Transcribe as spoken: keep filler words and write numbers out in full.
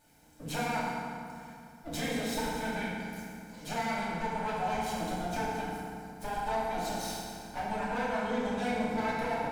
John, Jesus said to him, John in the book of Revelation to the church of Philadelphia says, I'm going to write on you the name of my God.